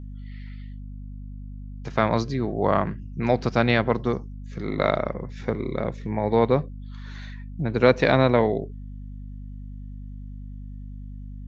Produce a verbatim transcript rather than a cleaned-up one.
انت فاهم قصدي. ونقطة تانية برضو في ال في ال في الموضوع ده، ان دلوقتي انا لو